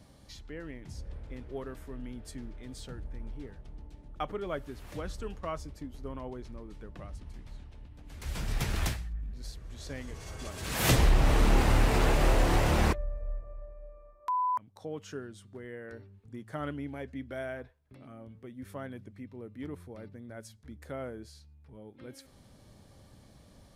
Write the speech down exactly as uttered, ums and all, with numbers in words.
experience in order for me to insert thing here. I'll put it like this. Western prostitutes don't always know that they're prostitutes. Just, just saying it like um, cultures where the economy might be bad, um, but you find that the people are beautiful. I think that's because, well, let's